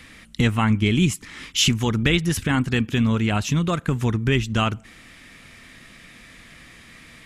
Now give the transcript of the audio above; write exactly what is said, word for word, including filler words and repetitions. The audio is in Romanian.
evanghelist și vorbești despre antreprenoriat și nu doar că vorbești, dar